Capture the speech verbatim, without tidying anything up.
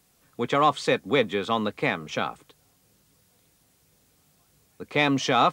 which are offset wedges on the cam shaft. The cam shaft